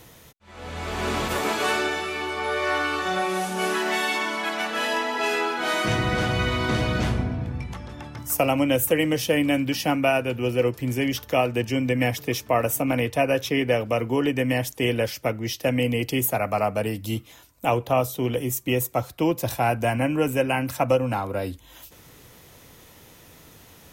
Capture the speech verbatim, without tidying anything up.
سلامونه ستړي مشئ. نن دوشنبه د دوه زره پنځه ویشت کال د جون د میاشتې شپاړسمه نیټه ده چې د خبرګولې د میاشتې ل شپږ ویشتمې نیټې سره برابرېږي او تاسو له اس پی اس پښتو څخه د نن ورځې لاند خبرونه اورئ.